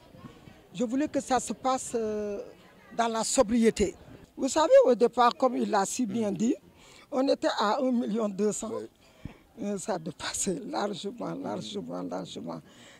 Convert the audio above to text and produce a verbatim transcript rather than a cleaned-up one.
Je voulais que ça se passe dans la sobriété. Vous savez, au départ, comme il l'a si bien dit, on était à un million deux cent mille. Ça a dépassé largement, largement, largement.